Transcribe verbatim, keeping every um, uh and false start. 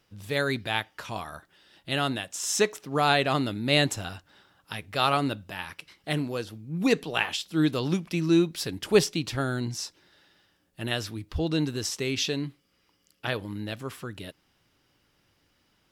very back car. And on that sixth ride on the Manta, I got on the back and was whiplashed through the loop-de-loops and twisty turns. And as we pulled into the station, I will never forget.